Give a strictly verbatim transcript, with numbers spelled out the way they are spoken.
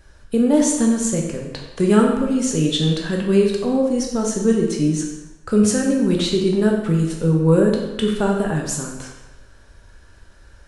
In less than a second, the young police agent had weighed all these possibilities, concerning which he did not breathe a word to Father Absinthe.